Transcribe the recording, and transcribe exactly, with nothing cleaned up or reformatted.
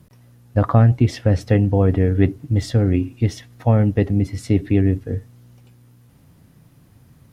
The county's western border with Missouri is formed by the Mississippi River.